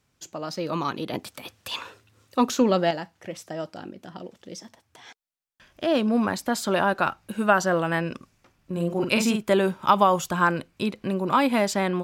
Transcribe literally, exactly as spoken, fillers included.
palasi omaan identiteettiin. Onko sulla vielä, Krista, jotain, mitä haluat lisätä tähän? Ei, mun mielestä tässä oli aika hyvä sellainen niin kuin esittely, avaus tähän niin kuin aiheeseen,